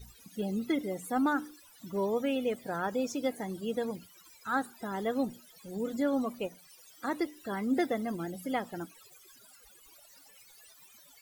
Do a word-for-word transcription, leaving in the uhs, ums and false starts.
എന്ത് രസമാ ഗോവയിലെ പ്രാദേശിക സംഗീതവും ആ സ്ഥലവും ഊർജവുമൊക്കെ. അത് കണ്ടു തന്നെ മനസ്സിലാക്കണം.